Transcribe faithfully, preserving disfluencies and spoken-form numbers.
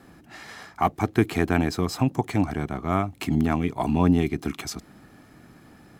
아파트 계단에서 성폭행하려다가 김양의 어머니에게 들켜서